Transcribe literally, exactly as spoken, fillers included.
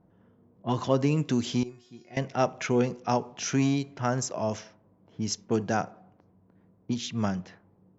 according to him he end up throwing out three tonnes of his product each month